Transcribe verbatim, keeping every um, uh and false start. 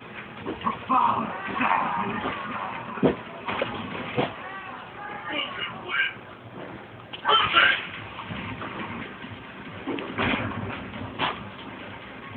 Profound sadness.